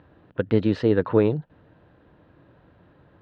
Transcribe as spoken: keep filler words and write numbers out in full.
But did you see the Queen?